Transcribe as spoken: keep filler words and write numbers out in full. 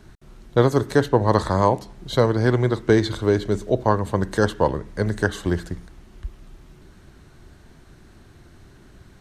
Nadat we de kerstboom hadden gehaald, zijn we de hele middag bezig geweest met het ophangen van de kerstballen en de kerstverlichting.